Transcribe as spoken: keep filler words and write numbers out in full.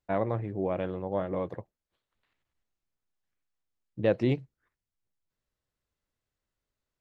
darnos y jugar el uno con el otro. ¿Y a ti?